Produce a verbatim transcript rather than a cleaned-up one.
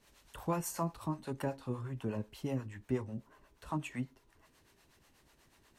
trois cent trente-quatre rue de la Pierre du Perron, trente-huit,